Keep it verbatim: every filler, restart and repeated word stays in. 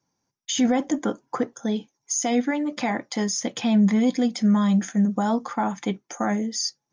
She read the book quickly, savouring the characters that came vividly to mind from the well-crafted prose.